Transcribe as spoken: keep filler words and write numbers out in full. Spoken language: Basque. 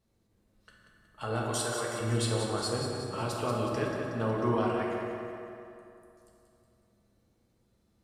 Halako zerbait inoiz egon bazen, ahaztuan dute nauruarrek.